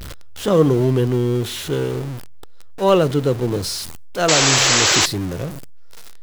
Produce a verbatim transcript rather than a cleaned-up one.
τους αγνοούμενους, όλα τούτα που μας ταλανίζουν μέχρι σήμερα.